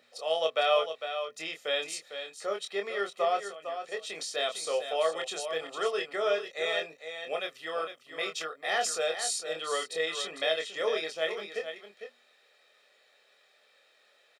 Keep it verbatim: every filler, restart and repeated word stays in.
It's all about, all about defense. defense. Coach, give me Coach, your thoughts your on thoughts your pitching staff pitching so far, so which has far, been, which really, has been good, really good. And, and one of your, one of your major, major assets, assets in your rotation, Maddox Joey, is not even pitching.